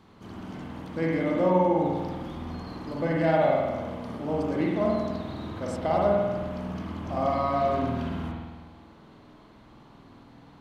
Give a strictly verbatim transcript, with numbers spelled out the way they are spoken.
Taigi radau labai gerą alaus daryklą, kaskadą.